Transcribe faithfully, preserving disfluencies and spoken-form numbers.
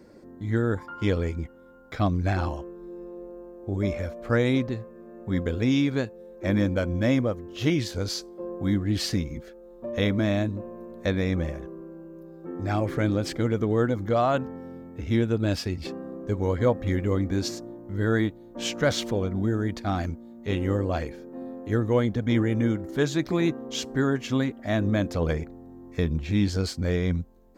Your healing come now. We have prayed, we believe, and in the name of Jesus, we receive. Amen and amen. Now, friend, let's go to the Word of God to hear the message that will help you during this very stressful and weary time in your life. You're going to be renewed physically, spiritually, and mentally. In Jesus' name,